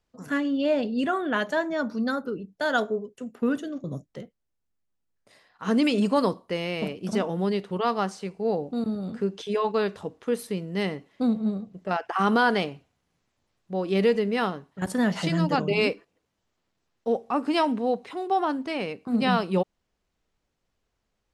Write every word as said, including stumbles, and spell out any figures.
사이에 이런 라자냐 문화도 있다라고 좀 보여주는 건 어때? 아니면 이건 어때? 이제 어떤? 어머니 돌아가시고 응, 그 기억을 덮을 수 있는, 응, 응. 그러니까 나만의, 뭐 예를 들면 라자냐를 잘 신우가 만들어, 언니? 내, 어, 아, 그냥 뭐 평범한데 응, 응. 그냥